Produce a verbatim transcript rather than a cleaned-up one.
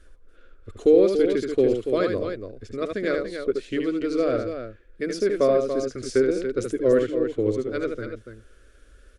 The cause which is called final is nothing else but human desire, insofar as it is considered as the original cause of anything.